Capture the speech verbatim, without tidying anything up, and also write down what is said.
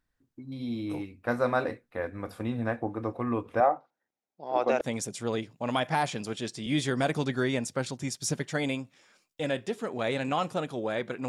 في كذا ملك مدفونين هناك والجو ده كله بتاع. Oh, that things that's really one of my passions, which is to use your medical degree and specialty specific training in a different way, in a non-clinical way, but in a